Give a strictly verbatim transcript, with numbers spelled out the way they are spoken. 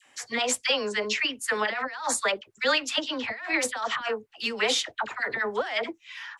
nice things and treats and whatever else, like really taking care of yourself how you wish a partner would.